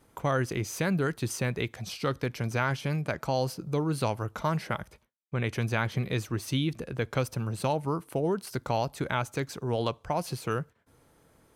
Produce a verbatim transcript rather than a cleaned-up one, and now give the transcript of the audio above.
requires a sender to send a constructed transaction that calls the resolver contract. When a transaction is received, the custom resolver forwards the call to Aztec's rollup processor,